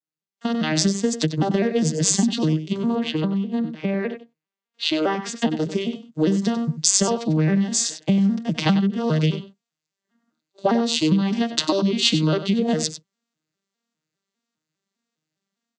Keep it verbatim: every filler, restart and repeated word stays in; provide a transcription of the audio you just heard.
A narcissistic mother is essentially emotionally impaired. She lacks empathy, wisdom, self-awareness, and accountability. While she might have told you she loved you as